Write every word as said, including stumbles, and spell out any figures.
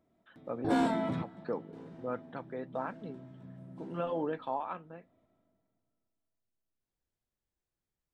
Và bây giờ à. học kiểu mà học kế toán thì cũng lâu đấy, khó ăn đấy.